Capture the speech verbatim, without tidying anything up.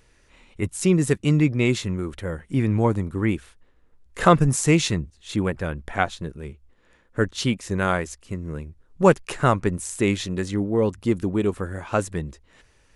It seemed as if indignation moved her, even more than grief. "Compensation," she went on passionately, her cheeks and eyes kindling. "What compensation does your world give the widow for her husband?